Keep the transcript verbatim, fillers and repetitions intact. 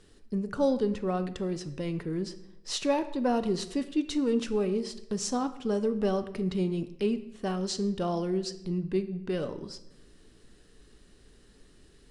In the cold interrogatories of bankers, strapped about his fifty-two inch waist, a soft leather belt containing eight thousand dollars in big bills.